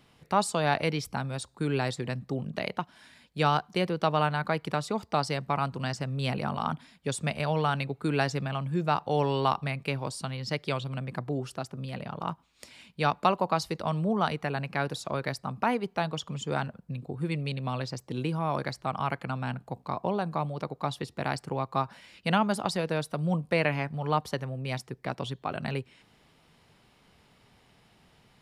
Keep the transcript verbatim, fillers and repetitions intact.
tasoja ja edistää myös kylläisyyden tunteita. Ja tietyllä tavalla nämä kaikki taas johtaa siihen parantuneeseen mielialaan. Jos me ollaan niin kuin kylläisiä, meillä on hyvä olla meidän kehossa, niin sekin on semmoinen, mikä boostaa sitä mielialaa. Ja palkokasvit on mulla itselläni käytössä oikeastaan päivittäin, koska mä syön niin kuin hyvin minimaalisesti lihaa oikeastaan arkena. Mä en kokkaa ollenkaan muuta kuin kasvisperäistä ruokaa. Ja nämä on myös asioita, joista mun perhe, mun lapset ja mun mies tykkää tosi paljon. Eli